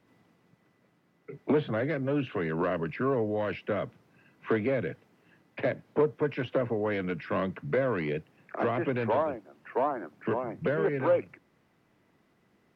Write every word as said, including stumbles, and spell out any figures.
Listen, I got news for you, Robert. You're all washed up. Forget it. Put put your stuff away in the trunk, bury it, drop it in. I'm trying, I'm trying, I'm trying. Bury it.